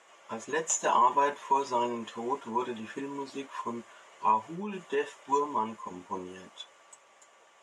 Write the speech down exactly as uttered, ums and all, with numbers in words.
Als letzte Arbeit vor seinem Tod wurde die Filmmusik von Rahul Dev Burman komponiert.